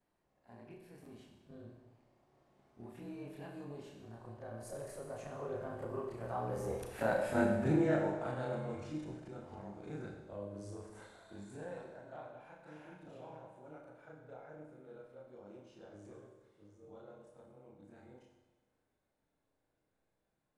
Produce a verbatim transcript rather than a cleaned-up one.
انا جيت فاز مشي وفي فلافيو مشي. انا كنت بسالك السؤال عشان اقول لك انا تجربتي كانت عامله ازاي. فالدنيا انا لما مشيت قلت يا نهار ابيض ايه ده؟ اه بالظبط. ازاي انا حتى ما كنتش اعرف ولا كان حد عارف ان لا فلافيو هيمشي ولا مستر مانويل جوزيه هيمشي.